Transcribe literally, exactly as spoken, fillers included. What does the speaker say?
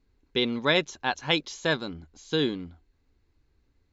Been read at H seven, soon.